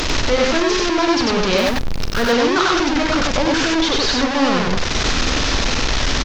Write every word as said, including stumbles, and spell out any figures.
They are friendly remains, my dear, and I will not have to break off all friendships for the world.